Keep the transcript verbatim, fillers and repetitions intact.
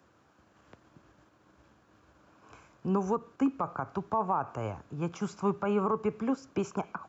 ну вот ты пока туповатая я чувствую по европе плюс песня охуенная